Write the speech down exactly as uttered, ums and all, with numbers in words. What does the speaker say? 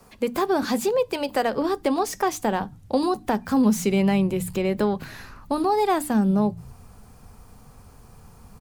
で多分初めて見たらうわってもしかしたら思ったかもしれないんですけれど、小野寺さんの